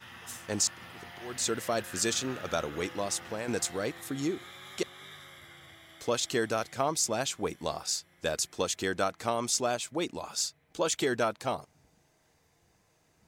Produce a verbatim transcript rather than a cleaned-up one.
and speak with a board-certified physician about a weight loss plan that's right for you. Get plushcare.com slash weight loss. That's plushcare.com slash weight loss. plushcare dot com.